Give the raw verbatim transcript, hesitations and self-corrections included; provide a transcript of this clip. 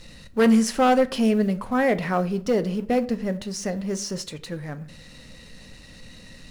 When his father came and inquired how he did, he begged of him to send his sister to him.